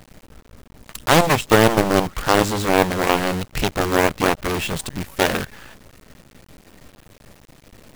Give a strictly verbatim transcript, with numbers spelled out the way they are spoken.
I understand that when prizes are on the line, people want the operations to be fair.